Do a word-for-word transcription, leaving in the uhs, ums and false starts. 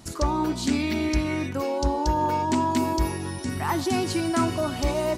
escondido, pra gente não correr